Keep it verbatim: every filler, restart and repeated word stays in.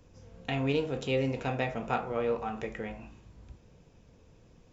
I Am waiting For Kaylyn to Come Back from Park Royal on Pickering